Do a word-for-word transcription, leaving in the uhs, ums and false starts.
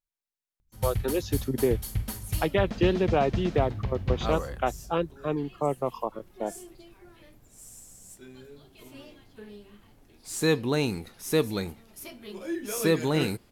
باطنه ستوده. اگر جلد بعدی در کار باشد قطعا همین کار را خواهم کرد. Sibling, sibling, sibling.